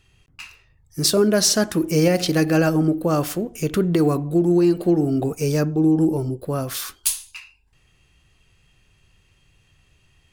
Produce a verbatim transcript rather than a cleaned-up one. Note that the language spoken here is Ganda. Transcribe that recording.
Nsonda ssatu eya kiragala omukwafu etudde waggulu w'enkulungo eya bbululu omukwafu.